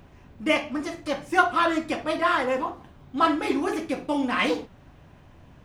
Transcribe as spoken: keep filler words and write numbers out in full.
เด็กมันจะเก็บเสื้อผ้าเลยเก็บไม่ได้เลยเพราะมันไม่รู้ว่าจะเก็บตรงไหน